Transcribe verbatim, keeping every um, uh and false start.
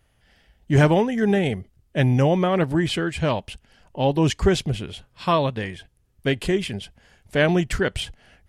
You have only your name, and no amount of research helps. All those Christmases, holidays, vacations, family trips,